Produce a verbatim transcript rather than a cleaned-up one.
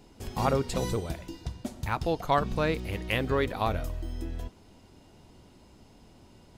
Auto tilt-away, Apple CarPlay and Android Auto.